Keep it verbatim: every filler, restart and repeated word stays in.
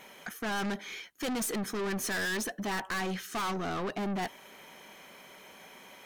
from fitness influencers that I follow and that